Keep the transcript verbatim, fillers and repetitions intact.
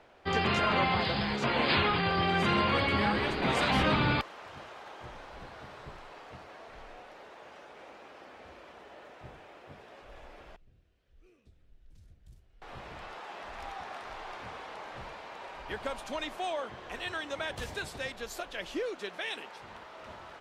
Here comes twenty-four, and entering the match at this stage is such a huge advantage.